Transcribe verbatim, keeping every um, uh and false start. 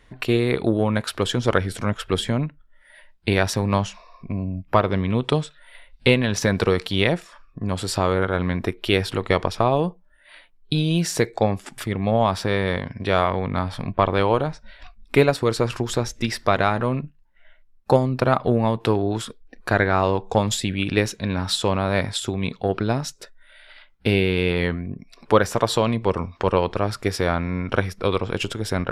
que hubo una explosión, se registró una explosión eh, hace unos un par de minutos en el centro de Kiev. No se sabe realmente qué es lo que ha pasado. Y se confirmó hace ya unas, un par de horas que las fuerzas rusas dispararon contra un autobús cargado con civiles en la zona de Sumy Oblast. Eh, por esta razón y por, por otras que se han registrado, otros hechos que se han